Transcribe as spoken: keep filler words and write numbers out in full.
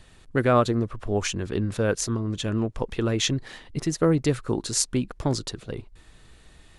Regarding the proportion of inverts among the general population, it is very difficult to speak positively.